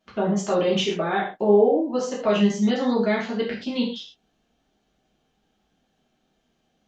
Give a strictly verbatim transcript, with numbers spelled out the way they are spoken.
que é um restaurante bar, ou você pode, nesse mesmo lugar, fazer piquenique.